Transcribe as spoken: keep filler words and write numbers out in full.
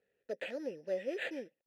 But tell me, where is he?